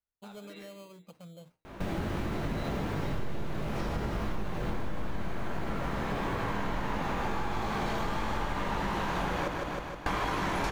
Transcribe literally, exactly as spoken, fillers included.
Colour है वो वही पसंद है।